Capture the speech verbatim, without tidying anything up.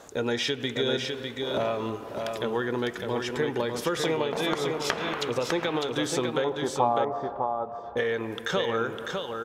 And they should be good. And they should be good. Um, um, and we're going to make a bunch of pin blades. First thing I'm going to do is I think I'm going to do some Banky Pods and color. color.